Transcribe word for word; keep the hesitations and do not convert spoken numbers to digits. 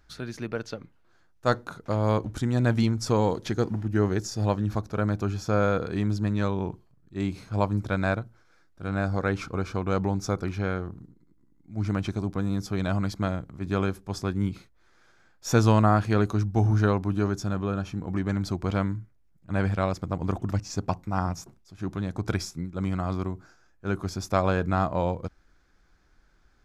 s Libercem? Tak uh, upřímně nevím, co čekat od Budějovic. Hlavním faktorem je to, že se jim změnil jejich hlavní trenér. Trenér Horejš odešel do Jablonce, takže můžeme čekat úplně něco jiného, než jsme viděli v posledních sezónách, jelikož bohužel Budějovice nebyly naším oblíbeným soupeřem. Nevyhráli jsme tam od roku dva tisíce patnáct, což je úplně jako tristní dle mého názoru, jelikož se stále jedná o